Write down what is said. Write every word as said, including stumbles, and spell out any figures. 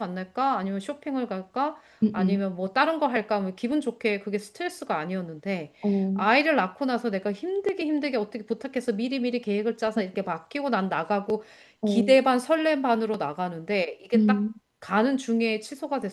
만날까? 아니면 쇼핑을 갈까? 음, 음. 아니면 뭐 다른 거 할까? 하면 기분 좋게 그게 스트레스가 아니었는데 어, 아이를 낳고 나서 내가 힘들게 힘들게 어떻게 부탁해서 미리미리 계획을 짜서 이렇게 맡기고 난 나가고 어, 기대 반 설렘 반으로 나가는데 이게 딱 음. 가는 중에 취소가 됐어.